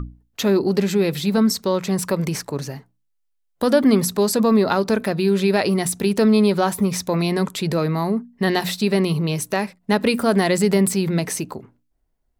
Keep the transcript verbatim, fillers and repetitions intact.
čo ju udržuje v živom spoločenskom diskurze. Podobným spôsobom ju autorka využíva i na sprítomnenie vlastných spomienok či dojmov na navštívených miestach, napríklad na rezidencii v Mexiku.